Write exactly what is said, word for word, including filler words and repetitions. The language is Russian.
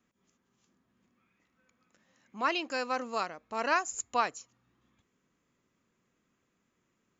маленькая варвара пора спать